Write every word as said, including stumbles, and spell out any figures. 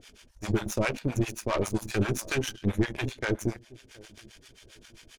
Sie bezeichnen sich zwar als sozialistisch, in Wirklichkeit sind